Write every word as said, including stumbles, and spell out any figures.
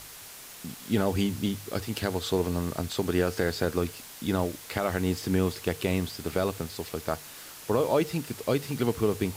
you know, he, he I think Kev O'Sullivan and, and somebody else there said, like, you know, Kelleher needs to move to get games to develop and stuff like that. But I, I think I think Liverpool have been